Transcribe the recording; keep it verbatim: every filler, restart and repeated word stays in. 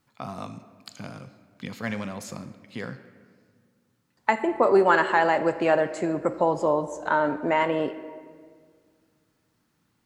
um, uh, you know, for anyone else on here? I think what we want to highlight with the other two proposals, um, Manny,